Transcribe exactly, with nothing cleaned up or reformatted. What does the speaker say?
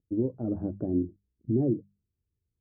nibo abahakani.